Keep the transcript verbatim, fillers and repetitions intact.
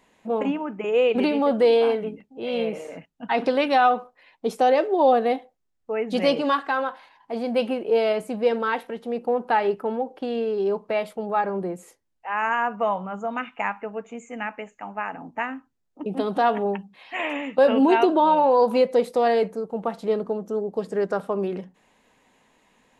Bom, Primo dele, a gente primo é tudo dele. família. Isso. É, Ai, que legal. A história é boa, né? A pois gente tem que é. marcar uma. A gente tem que eh, se ver mais para te me contar aí como que eu pesco um varão desse. Ah, bom, nós vamos marcar, porque eu vou te ensinar a pescar um varão, tá? Então tá bom. Foi Então tá muito bom bom. ouvir a tua história e tu compartilhando como tu construiu a tua família.